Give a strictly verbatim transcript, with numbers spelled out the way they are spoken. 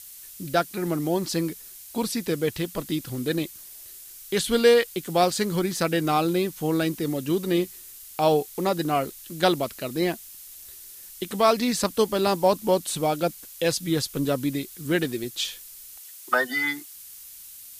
Doctor Manmohan Singh कुर्सी ते बैठे प्रतीत होंदे ने। इस वेले इकबाल सिंह होरी साडे नाल ने, फोन लाइन ते मौजूद ने। आओ उन्हां दे नाल गलबात करदे हां। इकबाल जी, सब तो पहला बहुत बहुत स्वागत एस बी एस पंजाबी दे विहड़े दे विच। मैं जी